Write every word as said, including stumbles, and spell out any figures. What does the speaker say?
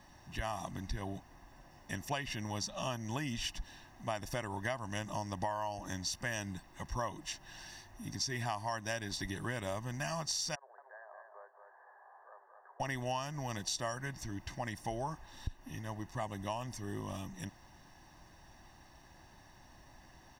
job until inflation was unleashed by the federal government on the borrow and spend approach. You can see how hard that is to get rid of, and now it's settling down. But from twenty-one, when it started, through twenty-four, you know, we've probably gone through um, in